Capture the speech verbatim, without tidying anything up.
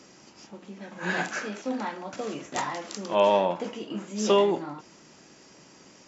Okay, so my motto is that I have to oh. take it easy. So, and, uh,